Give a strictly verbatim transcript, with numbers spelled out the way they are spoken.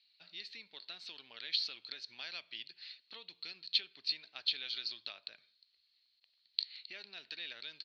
este important să urmărești să lucrezi mai rapid, producând cel puțin aceleași rezultate. Iar în al treilea rând,